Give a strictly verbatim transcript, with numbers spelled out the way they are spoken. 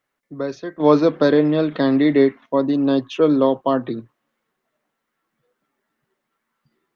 Bassett was a perennial candidate for the Natural Law Party.